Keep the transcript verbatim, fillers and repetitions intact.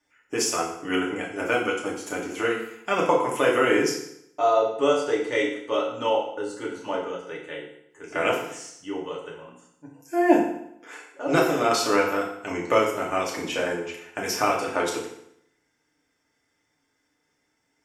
This time we were looking at November twenty twenty-three, and the popcorn flavour is... Uh, birthday cake, but not as good as my birthday cake, because it's your birthday month. Yeah. Okay. Nothing lasts forever, and we both know hearts can change, and it's hard to host a